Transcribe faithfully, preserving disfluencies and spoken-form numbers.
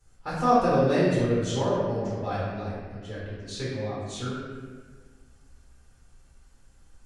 I thought that a lens would absorb ultraviolet light, objected the signal officer.